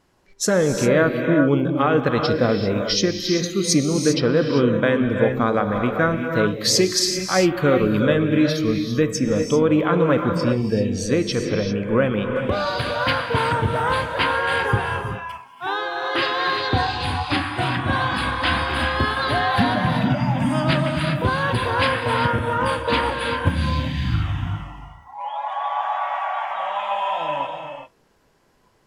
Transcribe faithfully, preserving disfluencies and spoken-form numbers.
S-a încheiat cu un alt recital de excepție susținut de celebrul band vocal american Take Six, ai cărui membri sunt deținătorii a numai puțin de zece premii Grammy.